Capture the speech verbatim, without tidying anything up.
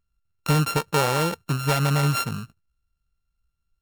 into oral examination.